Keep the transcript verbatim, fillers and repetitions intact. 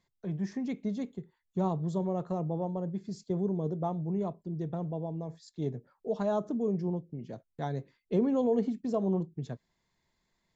E, düşünecek, diyecek ki ya bu zamana kadar babam bana bir fiske vurmadı. Ben bunu yaptım diye ben babamdan fiske yedim. O hayatı boyunca unutmayacak. Yani emin ol onu hiçbir zaman unutmayacak.